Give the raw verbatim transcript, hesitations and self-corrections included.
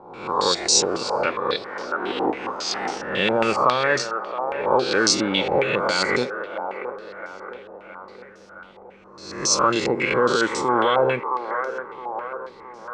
And on the side, oh, there's the picnic basket. It's fun to take the care of it for riding.